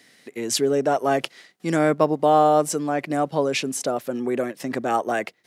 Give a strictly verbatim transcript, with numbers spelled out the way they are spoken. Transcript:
is really that, like, you know, bubble baths and like nail polish and stuff, and we don't think about like